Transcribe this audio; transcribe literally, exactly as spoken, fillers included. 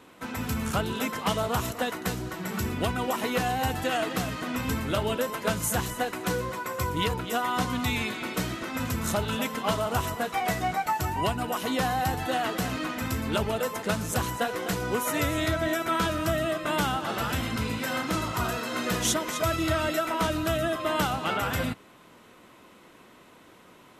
خليك على راحتك وانا وحياتك، لو ردت كنسحتك يتعبني. خليك على راحتك وانا وحياتك، لو ردت كنسحتك وسيب يا معلمة على عيني يا معلم، شمشانية يا معلمة على عيني.